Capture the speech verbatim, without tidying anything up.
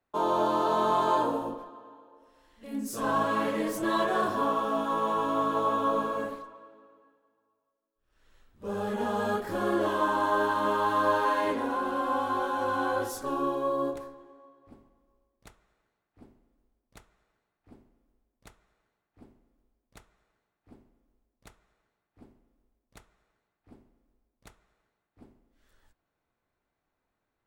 Inside is not a heart, but a kaleidoscope.